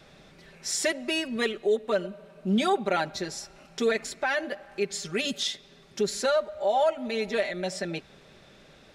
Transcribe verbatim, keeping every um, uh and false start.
SIDBI will open new branches to expand its reach to serve all major M S M Es.